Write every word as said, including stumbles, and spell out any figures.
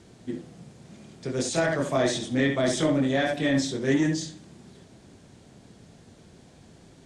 to the sacrifices made by so many Afghan civilians.